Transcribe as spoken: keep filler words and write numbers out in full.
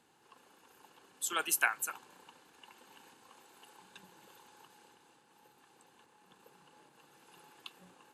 sulla distanza.